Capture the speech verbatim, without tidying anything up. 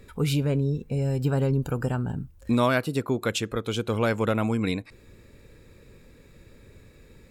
oživený divadelním programem. No, já ti děkuju, Kači, protože tohle je voda na můj mlýn.